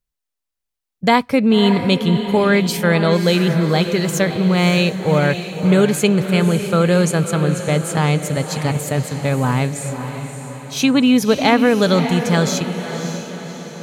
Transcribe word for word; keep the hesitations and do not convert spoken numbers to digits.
That could mean making porridge for an old lady who liked it a certain way, or noticing the family photos on someone's bedside so that she got a sense of their lives. She would use whatever little details she